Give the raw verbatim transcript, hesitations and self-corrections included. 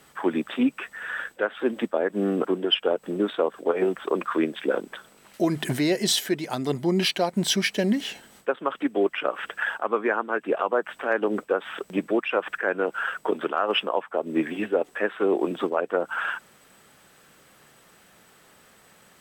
Politik. Das sind die beiden Bundesstaaten New South Wales und Queensland. Und wer ist für die anderen Bundesstaaten zuständig? Das macht die Botschaft. Aber wir haben halt die Arbeitsteilung, dass die Botschaft keine konsularischen Aufgaben wie Visa, Pässe und so weiter